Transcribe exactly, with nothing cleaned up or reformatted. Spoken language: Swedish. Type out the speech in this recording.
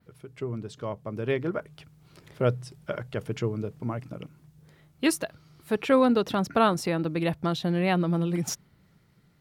förtroendeskapande regelverk för att öka förtroendet på marknaden. Just det. Förtroende och transparens är ändå begrepp man känner igen om man har